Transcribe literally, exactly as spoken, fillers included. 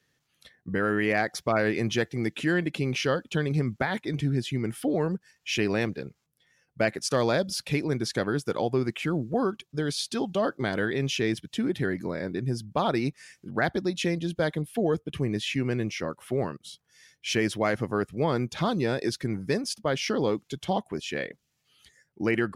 Barry reacts by injecting the cure into King Shark, turning him back into his human form, Shay Lambden. Back at Star Labs, Caitlin discovers that although the cure worked, there is still dark matter in Shay's pituitary gland, and his body rapidly changes back and forth between his human and shark forms. Shay's wife of Earth One, Tanya, is convinced by Sherlock to talk with Shay. Later,